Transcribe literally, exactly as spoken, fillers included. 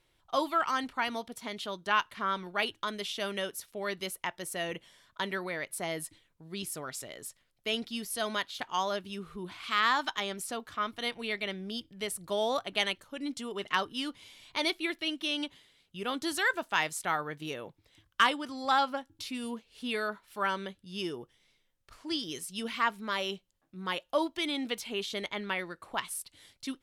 over on primal potential dot com, right on the show notes for this episode, under where it says resources. Thank you so much to all of you who have. I am so confident we are going to meet this goal. Again, I couldn't do it without you. And if you're thinking you don't deserve a five-star review, I would love to hear from you. Please, you have my my open invitation and my request to